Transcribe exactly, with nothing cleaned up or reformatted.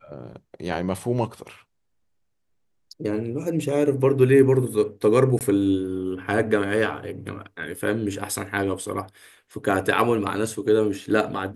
يعني مفهوم اكتر. يعني الواحد مش عارف برضو ليه، برضو تجاربه في الحياة الجامعية الجامع- يعني فاهم، مش أحسن حاجة بصراحة. فكتعامل مع ناس وكده، مش لا مع